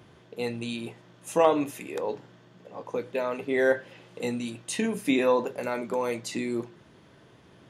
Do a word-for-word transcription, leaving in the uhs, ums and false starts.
in the from field. And I'll click down here in the to field, and I'm going to